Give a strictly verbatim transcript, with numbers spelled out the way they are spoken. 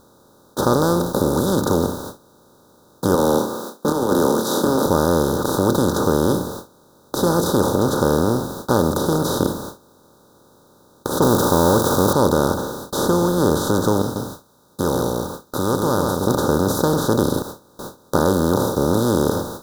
台南古意中有若有清怀拂地垂，佳气红尘淡天气。宋朝程颢的《秋夜诗》中有隔断红尘三十里，白于红叶